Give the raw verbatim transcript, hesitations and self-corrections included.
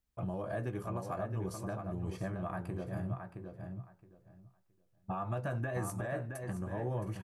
اما هو قادر يخلص على ابنه بس ده ابنه مش هيعمل معاه كده، فاهم؟ عامة ده اثبات ان هو مفيش